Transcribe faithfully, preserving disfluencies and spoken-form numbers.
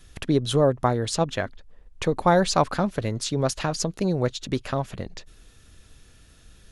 to be absorbed by your subject. To acquire self-confidence, you must have something in which to be confident.